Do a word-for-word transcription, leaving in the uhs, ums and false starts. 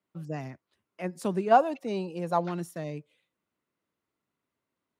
That. And so the other thing is I wanna say